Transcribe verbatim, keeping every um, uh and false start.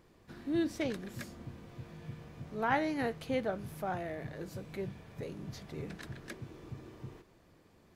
Who sings? Lighting a kid on fire is a good thing to do.